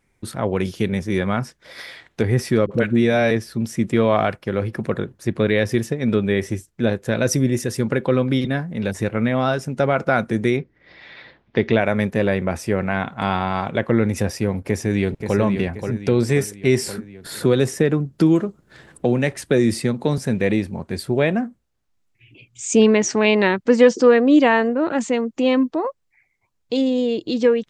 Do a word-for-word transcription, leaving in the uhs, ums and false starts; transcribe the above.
aborígenes y demás. Entonces, Ciudad Perdida es un sitio arqueológico, por, si podría decirse, en donde existe la, está la civilización precolombina en la Sierra Nevada de Santa Marta antes de, de claramente la invasión a, a la colonización que se dio en Colombia. Entonces, es, suele ser un tour o una expedición con senderismo. ¿Te suena? Sí, me suena. Pues yo estuve mirando hace un tiempo y, y yo vi